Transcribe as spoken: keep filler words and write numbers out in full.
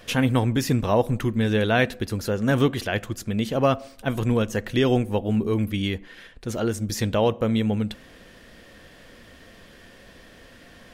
wahrscheinlich noch ein bisschen brauchen, tut mir sehr leid, beziehungsweise, na, wirklich leid tut's mir nicht, aber einfach nur als Erklärung, warum irgendwie das alles ein bisschen dauert bei mir im Moment.